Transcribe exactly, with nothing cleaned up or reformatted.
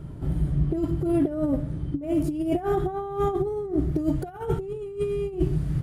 टुकड़ों में जी रहा हूँ तू कहीं